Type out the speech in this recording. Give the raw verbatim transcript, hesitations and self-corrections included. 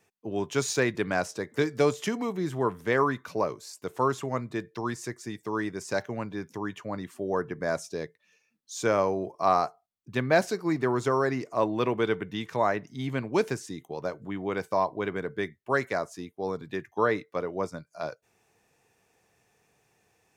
we'll just say domestic. Th- those two movies were very close. The first one did three sixty-three. The second one did three twenty-four domestic. So uh, domestically, there was already a little bit of a decline, even with a sequel that we would have thought would have been a big breakout sequel, and it did great, but it wasn't a